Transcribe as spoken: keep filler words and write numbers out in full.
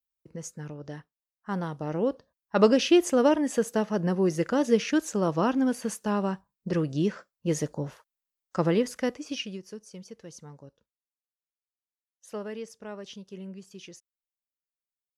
народа, а наоборот, обогащает словарный состав одного языка за счет словарного состава других языков. Ковалевская, тысяча девятьсот семьдесят восьмой год. Словари, справочники лингвистические.